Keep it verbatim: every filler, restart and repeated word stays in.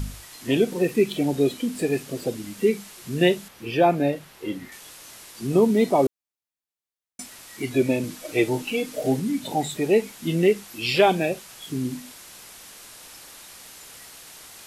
Mais le préfet qui endosse toutes ces responsabilités n'est jamais élu. Nommé par le et de même révoqué, promu, transféré, il n'est jamais soumis.